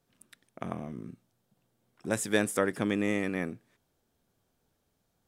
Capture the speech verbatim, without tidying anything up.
um, less events started coming in, and